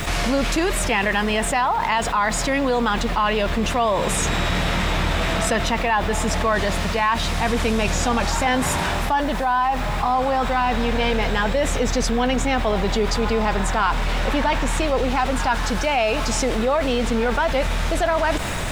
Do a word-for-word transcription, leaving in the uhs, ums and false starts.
Bluetooth, standard on the S L, as are steering wheel mounted audio controls. So check it out, this is gorgeous. The dash, everything makes so much sense. Fun to drive, all-wheel drive, you name it. Now this is just one example of the Jukes we do have in stock. If you'd like to see what we have in stock today to suit your needs and your budget, visit our website.